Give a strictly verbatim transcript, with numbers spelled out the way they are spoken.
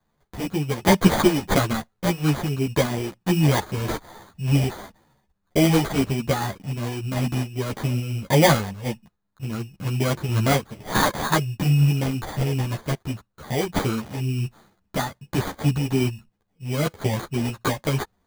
This is an epic see each other every single day in the office with all these people that, you know, may be working alone or, you know, and working remotely. How, how do you maintain an effective culture in that distributed workforce where you've got those